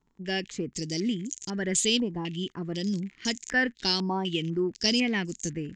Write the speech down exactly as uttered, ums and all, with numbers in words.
ಗ ಕ್ಷೇತ್ರದಲ್ಲಿ ಅವರ ಸೇವೆಗಾಗಿ ಅವರನ್ನು ಹಟ್ಕರ್ ಕಾ ಮಾ ಎಂದು ಕರೆಯಲಾಗುತ್ತದೆ.